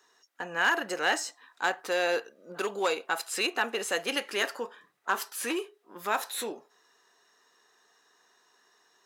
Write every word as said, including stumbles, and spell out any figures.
Она родилась от э, другой овцы. Там пересадили клетку овцы в овцу.